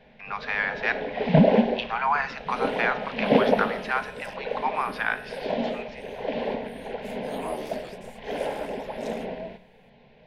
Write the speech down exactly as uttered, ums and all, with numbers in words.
no se debe hacer. Y no le voy a decir cosas feas porque pues también se va a sentir muy incómodo, o sea, es, es un...